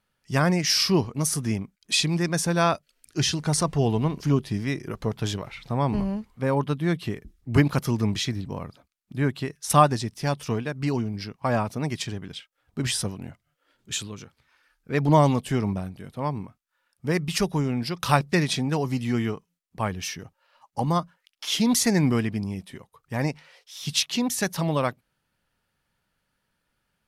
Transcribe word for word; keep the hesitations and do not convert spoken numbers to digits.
Yani şu, nasıl diyeyim? Şimdi mesela Işıl Kasapoğlu'nun Flu T V röportajı var, tamam mı? Hı. Ve orada diyor ki, benim katıldığım bir şey değil bu arada. Diyor ki sadece tiyatroyla bir oyuncu hayatını geçirebilir. Böyle bir şey savunuyor Işıl Hoca. Ve bunu anlatıyorum ben diyor, tamam mı? Ve birçok oyuncu kalpler içinde o videoyu paylaşıyor. Ama kimsenin böyle bir niyeti yok. Yani hiç kimse tam olarak